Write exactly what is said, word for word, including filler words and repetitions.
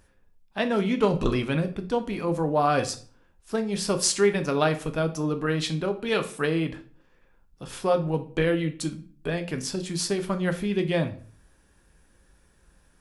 I know you don't believe in it, but don't be overwise. Fling yourself straight into life without deliberation. Don't be afraid. The flood will bear you to the bank and set you safe on your feet again.